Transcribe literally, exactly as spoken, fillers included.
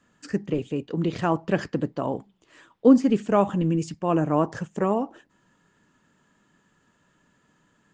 getref het om die geld terug te betaal. Ons het die vraag in die munisipale raad gevra,